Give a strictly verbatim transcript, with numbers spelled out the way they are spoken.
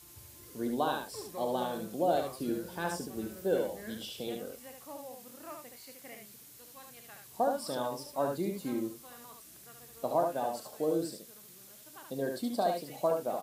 Relax, allowing blood to passively fill each chamber. Heart sounds are due to the heart valves closing. And there are two types of heart valves.